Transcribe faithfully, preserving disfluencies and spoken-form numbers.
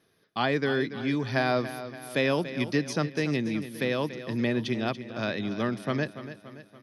Either you have failed, you did something and you failed in managing up, uh, and you learned from it,